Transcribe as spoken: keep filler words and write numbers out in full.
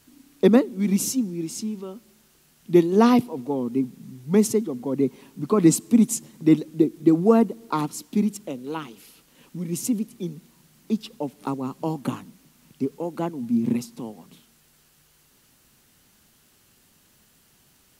Amen? We receive, we receive uh, the life of God, the message of God. The, because the spirits, the, the, the word are spirit and life. We receive it in each of our organ. The organ will be restored.